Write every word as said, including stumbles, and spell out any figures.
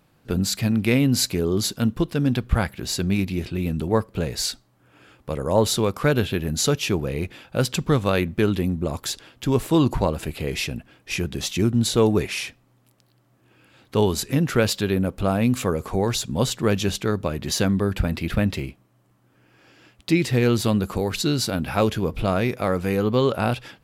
Students can gain skills and put them into practice immediately in the workplace, but are also accredited in such a way as to provide building blocks to a full qualification, should the student so wish. Those interested in applying for a course must register by December twenty twenty. Details on the courses and how to apply are available at